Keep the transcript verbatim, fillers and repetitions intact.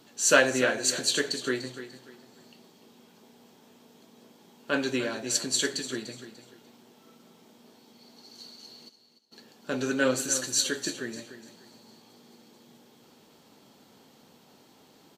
Side of the eye, this constricted breathing. Under the eye, this constricted breathing. Under the nose, this constricted breathing.